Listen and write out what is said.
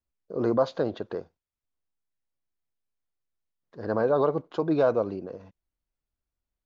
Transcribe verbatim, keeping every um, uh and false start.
Eu leio bastante até. Ainda mais agora que eu sou obrigado ali, né?